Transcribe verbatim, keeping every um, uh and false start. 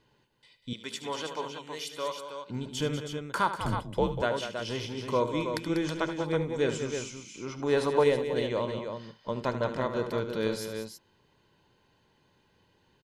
I być może powinieneś to niczym kap oddać rzeźnikowi, który, że tak powiem, wiesz, już, już mu jest obojętny i on, on tak naprawdę to, to jest